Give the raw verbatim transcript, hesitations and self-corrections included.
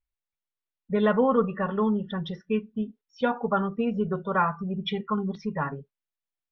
Del lavoro di Carloni Franceschetti si occupano tesi e dottorati di ricerca universitari.